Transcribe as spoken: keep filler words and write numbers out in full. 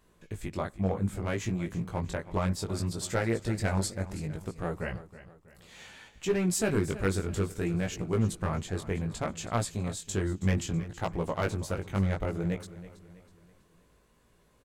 If you'd like more information, you can contact Blind Citizens Australia. Details at the end of the program. Janine Sadhu, the president of the National Women's Branch, has been in touch, asking us to mention a couple of items that are coming up over the next